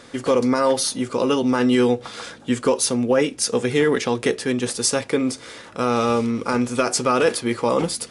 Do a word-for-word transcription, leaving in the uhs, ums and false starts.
You've got a mouse, you've got a little manual, you've got some weights over here which I'll get to in just a second, um, and that's about it, to be quite honest.